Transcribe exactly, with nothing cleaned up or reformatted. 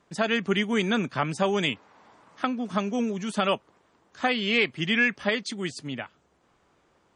사를 부리고 있는 감사원이 한국항공우주산업 카이의 비리를 파헤치고 있습니다.